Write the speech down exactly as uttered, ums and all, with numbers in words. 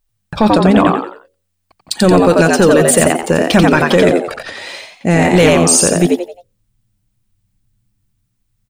pratar om idag. Hur man på ett naturligt sätt kan backa upp leverns